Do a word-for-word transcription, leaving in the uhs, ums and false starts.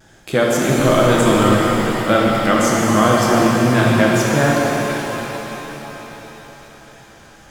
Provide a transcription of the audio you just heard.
Kerzen überall, sondern ähm, ganz normal so ein Wiener Herzberg.